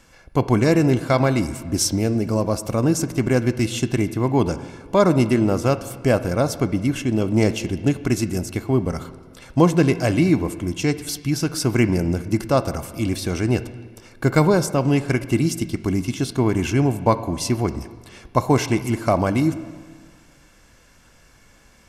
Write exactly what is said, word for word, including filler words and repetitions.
Популярен Ильхам Алиев, бессменный глава страны с октября две тысячи третьего года, пару недель назад в пятый раз победивший на внеочередных президентских выборах. Можно ли Алиева включать в список современных диктаторов или все же нет? Каковы основные характеристики политического режима в Баку сегодня? Похож ли Ильхам Алиев